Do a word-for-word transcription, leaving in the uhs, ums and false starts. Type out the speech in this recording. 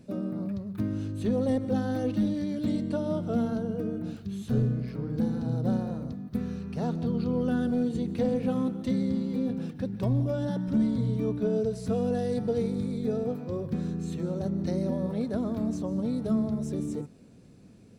Sur les plages du littoral se joue là-bas, car toujours la musique est gentille, que tombe la pluie ou que le soleil brille. Oh, oh. Sur la terre on y danse, on y danse et c'est